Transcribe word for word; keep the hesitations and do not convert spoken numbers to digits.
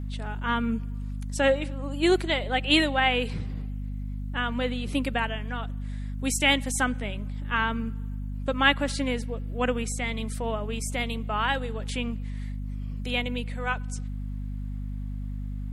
Sure. Um, so if you look at it, like either way, um, whether you think about it or not, we stand for something. Um, but my question is, what, what are we standing for? Are we standing by? Are we watching the enemy corrupt